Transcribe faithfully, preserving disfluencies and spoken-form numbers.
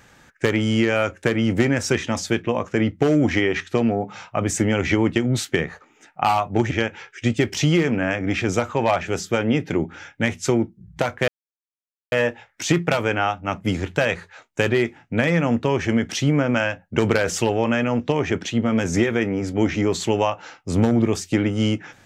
který, který vyneseš na světlo a který použiješ k tomu, aby si měl v životě úspěch. A bože, vždyť je příjemné, když je zachováš ve svém nitru, nechť jsou také připravena na tvých rtech. Tedy nejenom to, že my přijmeme dobré slovo, nejenom to, že přijmeme zjevení z Božího slova, z moudrosti lidí,